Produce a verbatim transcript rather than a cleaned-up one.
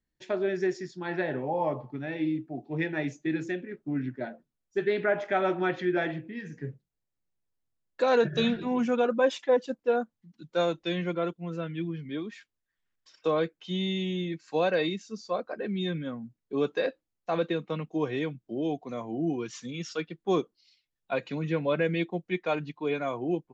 fazer um exercício mais aeróbico, né? E, pô, correr na esteira eu sempre fujo, cara. Você tem praticado alguma atividade física? Cara, eu tenho jogado basquete até. Eu tenho jogado com uns amigos meus. Só que, fora isso, só academia mesmo. Eu até tava tentando correr um pouco na rua, assim. Só que, pô, aqui onde eu moro é meio complicado de correr na rua,